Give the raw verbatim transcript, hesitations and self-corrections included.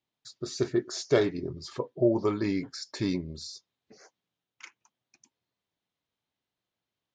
specific stadiums for all the league's teams.